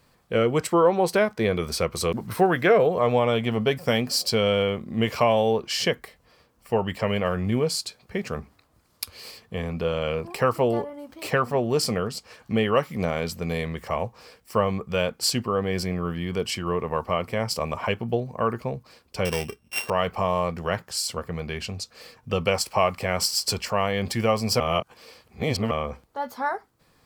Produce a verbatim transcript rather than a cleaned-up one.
uh, which we're almost at the end of this episode. But before we go, I want to give a big thanks to Michal Schick for becoming our newest patron. And uh, careful careful listeners may recognize the name Michal from that super amazing review that she wrote of our podcast on the Hypable article titled Tripod Rex Recommendations, the best podcasts to try in two thousand seven. Uh, That's her?